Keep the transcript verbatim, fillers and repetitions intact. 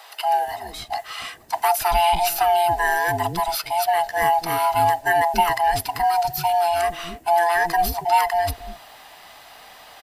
Pazzare istamiba laboratorijska izmeklējuma viena pamata diagnostika medicīnā, viena lielākās diagnostika.